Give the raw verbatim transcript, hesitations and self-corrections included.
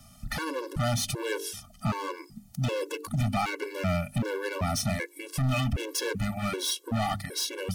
kind of impressed with um, the, the the vibe in the, in the arena last night. From the opening tip, it was raucous. You know,